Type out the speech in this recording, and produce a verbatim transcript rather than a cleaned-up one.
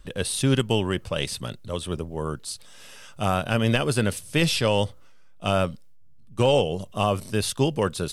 a suitable replacement. Those were the words. Uh, I mean, that was an official uh, goal of the school board system.